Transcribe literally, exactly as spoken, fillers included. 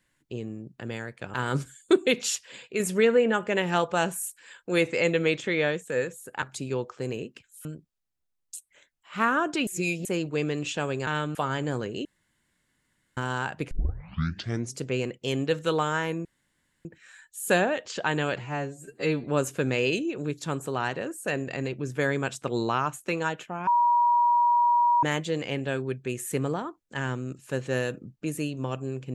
in America, um, which is really not going to help us with endometriosis up to your clinic. How do you see women showing up um, finally? Uh, because it tends to be an end of the line search. I know it has, it was for me with tonsillitis, and, and it was very much the last thing I tried. Imagine endo would be similar um, for the busy modern